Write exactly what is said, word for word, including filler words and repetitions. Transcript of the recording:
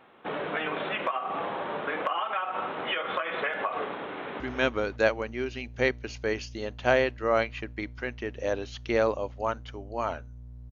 Remember that when using paper space, the entire drawing should be printed at a scale of one to one.